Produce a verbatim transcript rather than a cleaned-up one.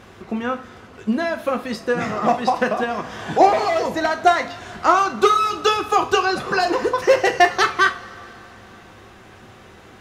Combien? neuf infesteurs, infestateurs. Oh, c'est l'attaque. Un, deux, deux forteresses planétaires.